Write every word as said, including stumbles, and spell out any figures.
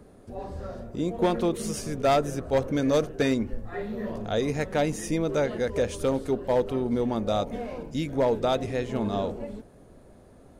enquanto outras cidades de porte menor têm. Aí recai em cima da questão que eu pauto o meu mandato, igualdade regional.